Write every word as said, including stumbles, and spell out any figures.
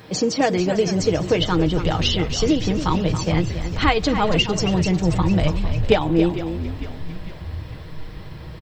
星期二的一个例行记者会上呢，就表示，习近平访美前派政法委书记孟建柱访美，表明